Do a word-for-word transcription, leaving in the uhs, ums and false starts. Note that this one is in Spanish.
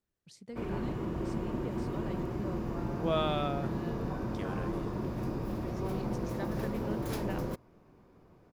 Cosita que tiene, se limpia sola y todo. Guau. Qué maravilla. Sí, se está mejor de